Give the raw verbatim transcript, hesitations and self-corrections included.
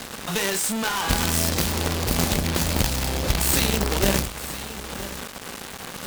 vez más, sin poder